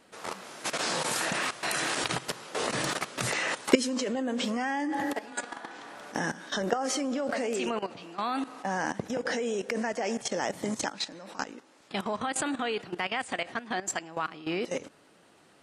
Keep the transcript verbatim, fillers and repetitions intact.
弟兄姐妹们平安，啊，很高興又可以姊妹們平安，啊，又可以跟大家一起來分享神的話語，又好開心可以同大家一齊嚟分享神嘅話語。對。